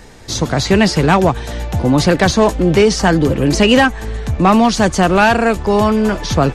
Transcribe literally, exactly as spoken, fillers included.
ocasiones el agua, como es el caso de Salduero. Enseguida vamos a charlar con su alcalde.